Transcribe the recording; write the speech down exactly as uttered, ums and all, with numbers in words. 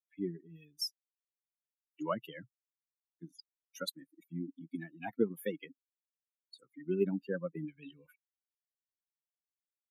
here is, do I care? Because trust me, if you, you can, you're not going to be able to fake it. So if you really don't care about the individual,